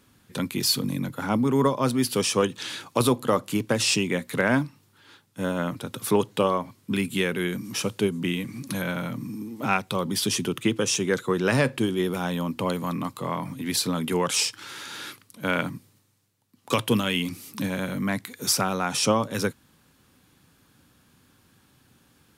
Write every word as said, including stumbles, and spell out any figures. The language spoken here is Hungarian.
készülnének a háborúra. Az biztos, hogy azokra a képességekre, tehát a flotta, légierő, stb. Által biztosított képességekre, hogy lehetővé váljon Tajvannak a, egy viszonylag gyors katonai megszállása, ezek